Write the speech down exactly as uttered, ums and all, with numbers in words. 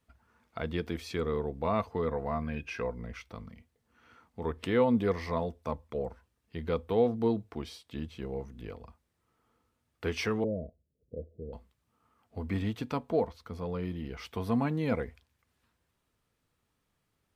одетый в серую рубаху и рваные черные штаны. В руке он держал топор и готов был пустить его в дело. — Ты чего? — спросил он. — Уберите топор, — сказала Ирия. — Что за манеры?